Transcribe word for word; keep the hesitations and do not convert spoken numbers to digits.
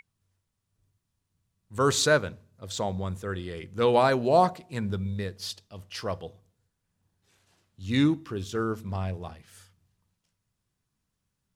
Verse seven of Psalm one thirty-eight, though I walk in the midst of trouble, you preserve my life.